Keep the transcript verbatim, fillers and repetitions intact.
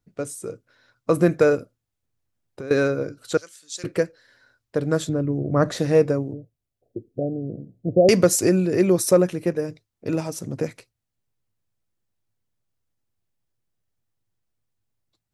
بس قصدي انت ت- شغال في شركة انترناشونال ومعاك شهادة و... يعني انت ايه، بس ايه اللي, إيه اللي وصلك لكده؟ يعني ايه اللي حصل؟ ما تحكي.